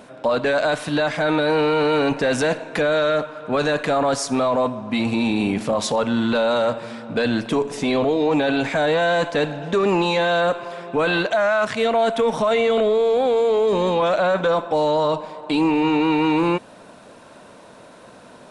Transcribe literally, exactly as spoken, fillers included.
قد أفلح من تزكى وذكر اسم ربه فصلى بل تؤثرون الحياة الدنيا والآخرة خير وأبقى إن